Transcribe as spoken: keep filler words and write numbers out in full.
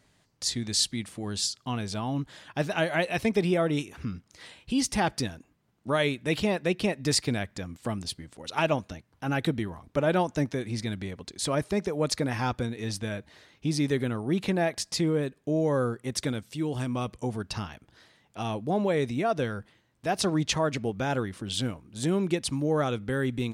to the Speed Force on his own. I th- I, I think that he already hmm, he's tapped in, right? They can't they can't disconnect him from the Speed Force. I don't think, and I could be wrong, but I don't think that he's going to be able to. So I think that what's going to happen is that he's either going to reconnect to it or it's going to fuel him up over time. Uh, one way or the other, that's a rechargeable battery for Zoom. Zoom gets more out of Barry being